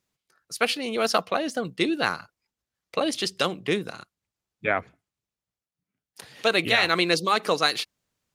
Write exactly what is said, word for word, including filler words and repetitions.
especially in U S L. Players don't do that. Players just don't do that. Yeah. But again, yeah. I mean, as Michael's actually